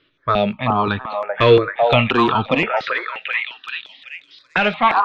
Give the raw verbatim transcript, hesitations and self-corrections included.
um, you know, like how country operates. And in fact,